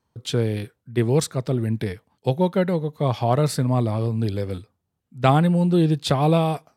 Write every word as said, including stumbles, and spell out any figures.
వచ్చే డివోర్స్ కథలు వింటే ఒక్కొక్కటి ఒక్కొక్క హారర్ సినిమా లాగా ఉంది లెవెల్. దాని ముందు ఇది చాలా